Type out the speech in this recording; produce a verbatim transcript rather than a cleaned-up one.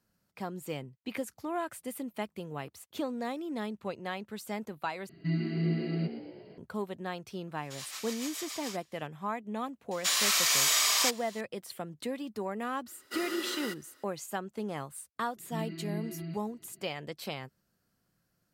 comes in because Clorox disinfecting wipes kill ninety-nine point nine percent of virus COVID nineteen virus when used as directed on hard, non-porous surfaces. So whether it's from dirty doorknobs, dirty shoes, or something else, outside germs won't stand a chance.